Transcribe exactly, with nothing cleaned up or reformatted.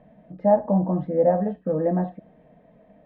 con considerables problemas